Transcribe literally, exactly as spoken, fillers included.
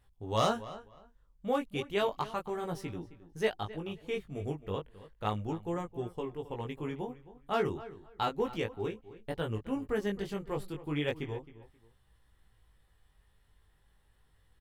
ৱাহ! মই কেতিয়াও আশা কৰা নাছিলো যে আপুনি শেষ মুহূৰ্তত কামবোৰ কৰাৰ কৌশলটো সলনি কৰিব আৰু আগতীয়াকৈ এটা নতুন প্ৰেজেণ্টেশ্যন প্ৰস্তুত কৰি ৰাখিব।